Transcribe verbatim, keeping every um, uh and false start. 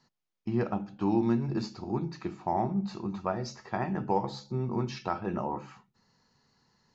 Ihr Abdomen ist rund geformt und weist keine Borsten und Stacheln auf.